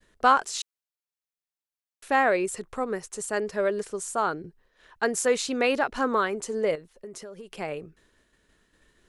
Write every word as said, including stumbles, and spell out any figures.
But fairies had promised to send her a little son, and so she made up her mind to live until he came.